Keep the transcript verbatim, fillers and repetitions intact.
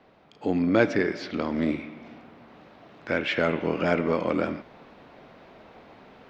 امت اسلامی در شرق و غرب عالم